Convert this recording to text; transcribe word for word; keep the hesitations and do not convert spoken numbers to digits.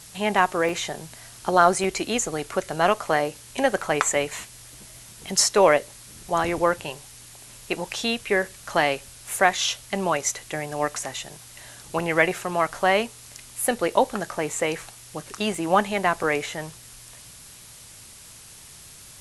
Hand operation allows you to easily put the metal clay into the clay safe and store it while you're working. It will keep your clay fresh and moist during the work session. When you're ready for more clay, simply open the clay safe with easy one-hand operation